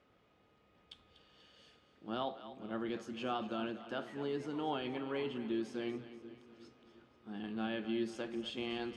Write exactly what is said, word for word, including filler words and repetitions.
Well, whenever it gets the job done, it definitely is annoying and rage-inducing. And I have used Second Chance